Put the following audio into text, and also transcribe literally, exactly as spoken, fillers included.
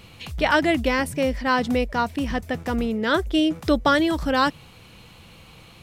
कि अगर गैस के अखराज में काफ़ी हद तक कमी ना की तो पानी और खुराक